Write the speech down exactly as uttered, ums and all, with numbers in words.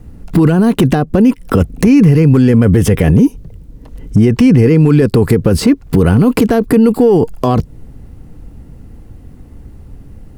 पुराना किताब पनि कति धेरै मूल्यमा बेचेका नि? यति धेरै मूल्य तोकेपछि पुरानो किताब किन्नुको अर्थ